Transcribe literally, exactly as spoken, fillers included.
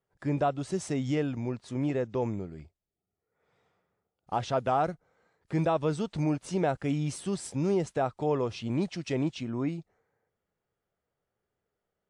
când adusese el mulțumire Domnului. Așadar, când a văzut mulțimea că Iisus nu este acolo și nici ucenicii lui,